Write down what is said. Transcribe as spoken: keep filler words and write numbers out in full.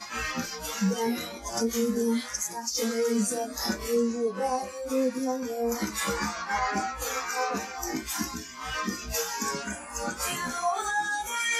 There, everywhere, stars raise up, everybody with longer.